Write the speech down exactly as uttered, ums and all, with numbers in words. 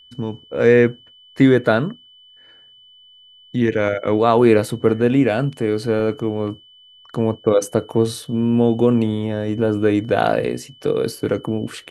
budismo eh, tibetano y era, wow, y era súper delirante, o sea, como, como toda esta cosmogonía y las deidades y todo esto era como, uff,